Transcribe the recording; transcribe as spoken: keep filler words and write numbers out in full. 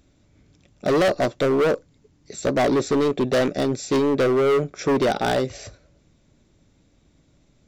A lot of the work is about listening to them and seeing the world through their eyes.